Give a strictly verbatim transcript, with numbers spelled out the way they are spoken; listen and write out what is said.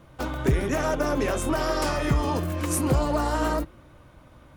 Ты рядом, я знаю, снова.